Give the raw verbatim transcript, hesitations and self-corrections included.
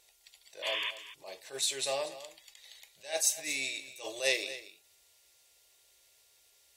that I'm, my cursor's on, that's the, the lay.